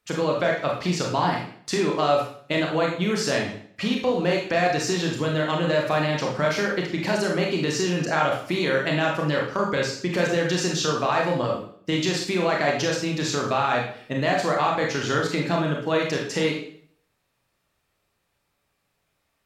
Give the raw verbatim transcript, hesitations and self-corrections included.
Trickle effect of peace of mind, too, of, and what you were saying, people make bad decisions when they're under that financial pressure. It's because they're making decisions out of fear and not from their purpose, because they're just in survival mode. They just feel like I just need to survive. And that's where OPEX reserves can come into play to take